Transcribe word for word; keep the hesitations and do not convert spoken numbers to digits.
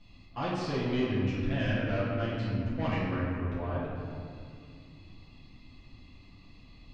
I'd say made in Japan about nineteen twenty, Rank replied.